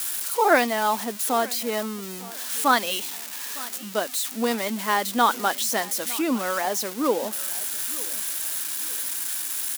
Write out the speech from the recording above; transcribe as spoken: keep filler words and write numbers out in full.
Coronel had thought him funny, but women had not much sense of humor as a rule.